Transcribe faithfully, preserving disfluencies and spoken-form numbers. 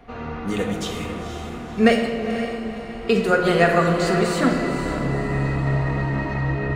ni la pitié. Mais il doit bien y avoir une solution.